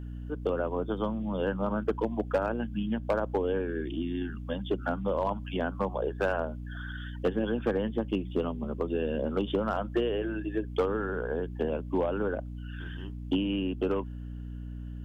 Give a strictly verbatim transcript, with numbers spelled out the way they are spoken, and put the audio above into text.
Por eso son eh, nuevamente convocadas las niñas para poder ir mencionando o ampliando esa esas referencias que hicieron, ¿verdad? Porque lo hicieron antes el director este, actual, ¿verdad? Uh-huh. Y pero